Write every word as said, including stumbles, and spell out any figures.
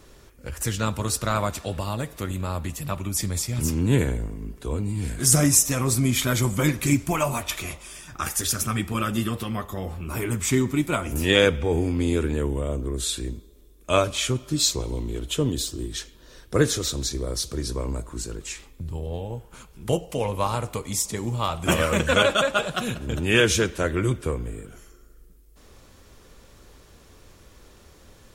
Chceš nám porozprávať o bále, ktorý má byť na budúci mesiac? Nie, to nie. Zaiste rozmýšľaš o veľkej poľovačke a chceš sa s nami poradiť o tom, ako najlepšie ju pripraviť. Nie, Bohumír, neuvádol si. A čo ty, Slavomír, čo myslíš? Prečo som si vás prizval na kus reči? No, popol vár to iste uhádli. Nie, že tak, Ľutomír.